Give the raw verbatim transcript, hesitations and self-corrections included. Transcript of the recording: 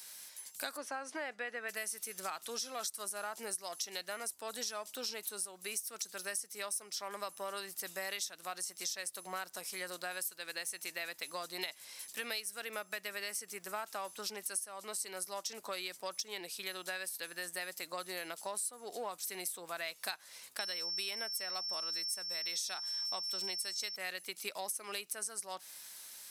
Kako saznaje B devedeset dva, Tužilaštvo za ratne zločine danas podiže optužnicu za ubistvo četrdeset osam članova porodice Beriša dvadeset šestog marta hiljadu devetsto devedeset devete. godine. Prema izvorima B devedeset dva, ta optužnica se odnosi na zločin koji je počinjen hiljadu devetsto devedeset devete. godine na Kosovu u opštini Suva Reka, kada je ubijena cela porodica Beriša. Optužnica će teretiti osam lica za zločin.